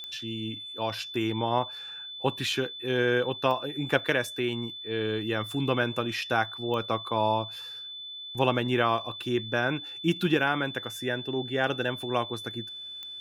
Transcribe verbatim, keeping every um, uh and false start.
vallási-as téma, ott is ö, ott a, inkább keresztény ö, ilyen fundamentalisták voltak a, valamennyire a, a képben. Itt ugye rámentek a szientológiára, de nem foglalkoztak itt